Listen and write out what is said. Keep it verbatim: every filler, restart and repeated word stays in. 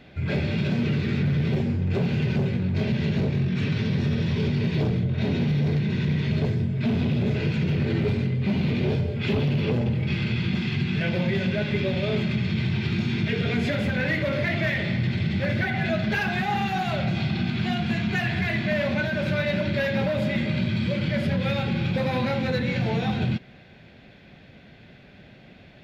La movida en plástico, weón. Esta canción se la dedico al Jaime, el Jaime no está, weón. ¿Dónde está el Jaime? Ojalá no se vaya nunca de Caposi, porque ese weón toca bocar batería, weón.